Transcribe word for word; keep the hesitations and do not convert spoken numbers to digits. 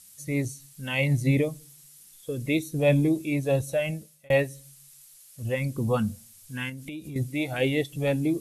is nine zero. So this value is assigned as rank one. ninety is the highest value